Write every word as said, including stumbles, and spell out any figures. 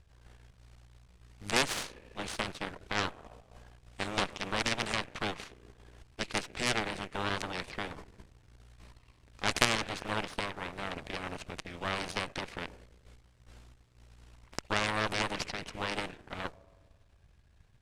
This my sensor out. And look, you might even have proof, because Peter doesn't go all the way through. I kind of just noticed that right now, to be honest with you. Why is that different? Why are all the other streets whited out?